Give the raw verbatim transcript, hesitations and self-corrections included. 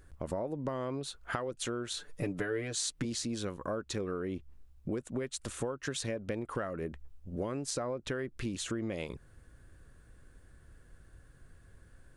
of all the bombs, howitzers, and various species of artillery with which the fortress had been crowded, one solitary piece remained.